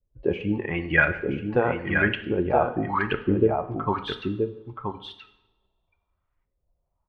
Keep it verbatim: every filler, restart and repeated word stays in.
Es erschien ein Jahr später im Münchner Jahrbuch der bildenden Kunst.